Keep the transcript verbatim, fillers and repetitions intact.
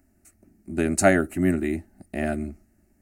the entire community and